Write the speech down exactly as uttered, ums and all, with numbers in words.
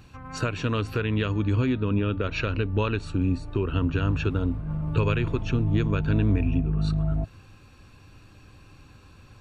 سرشناس‌ترین یهودی‌های دنیا در شهر بال سوئیس دور هم جمع شدن تا برای خودشون یه وطن ملی درست کنن.